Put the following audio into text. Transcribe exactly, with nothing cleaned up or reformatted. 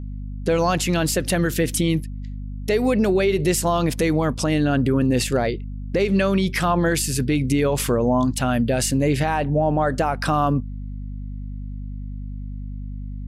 They're launching on September fifteenth. They wouldn't have waited this long if they weren't planning on doing this right. They've known e-commerce is a big deal for a long time, Dustin. They've had Walmart dot com